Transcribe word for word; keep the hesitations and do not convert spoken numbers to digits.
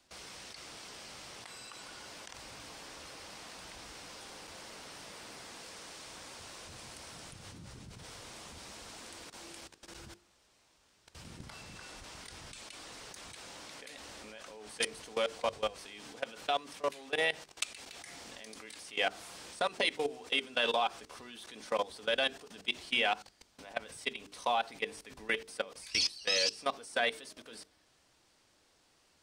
Seems to work quite well. So you have a thumb throttle there and grips here. Some people, even they like the cruise control, so they don't put the bit here and they have it sitting tight against the grip so it sticks there. It's not the safest because